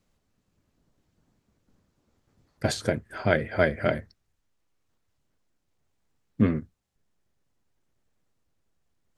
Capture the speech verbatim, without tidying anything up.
確かに。はい、はい、はい。うん。